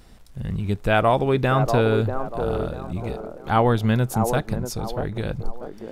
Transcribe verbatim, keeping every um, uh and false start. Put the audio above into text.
And you get that all the way down to, uh, you get hours, minutes, and seconds, so it's very good.